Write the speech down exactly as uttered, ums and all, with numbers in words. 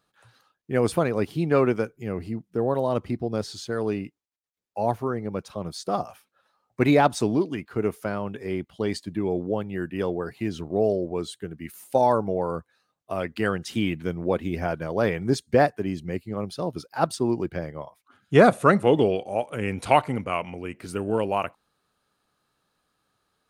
you know, it was funny. Like he noted that, you know, he, there weren't a lot of people necessarily offering him a ton of stuff, but he absolutely could have found a place to do a one-year deal where his role was going to be far more uh, guaranteed than what he had in L A. And this bet that he's making on himself is absolutely paying off. Yeah, Frank Vogel, in talking about Malik, because there were a lot of